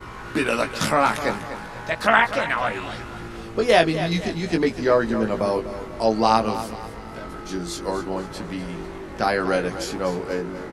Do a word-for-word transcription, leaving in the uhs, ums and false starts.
bit of the Kraken. The Kraken oil. But yeah, I mean, you can you can make the argument about a lot of beverages are going to be diuretics, you know, and